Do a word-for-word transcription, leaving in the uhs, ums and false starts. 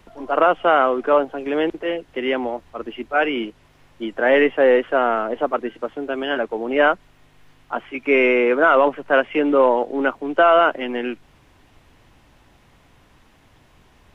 Punta Rasa, ubicado en San Clemente, queríamos participar y, y traer esa, esa, esa participación también a la comunidad. Así que nada, vamos a estar haciendo una juntada en el